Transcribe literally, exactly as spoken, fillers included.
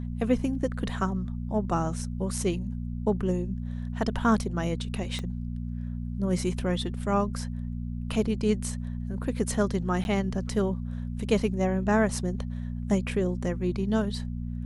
Everything that could hum, or buzz, or sing, or bloom had a part in my education. Noisy-throated frogs, katydids, and crickets held in my hand until, forgetting their embarrassment, they trilled their reedy note.